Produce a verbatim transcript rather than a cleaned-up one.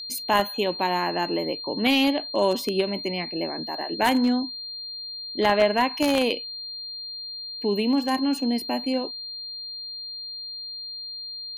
espacio para darle de comer o si yo me tenía que levantar al baño. La verdad que pudimos darnos un espacio